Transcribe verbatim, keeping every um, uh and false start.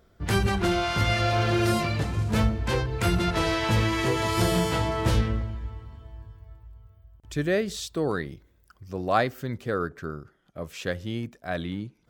Today's story, the life and character of Shahid Ali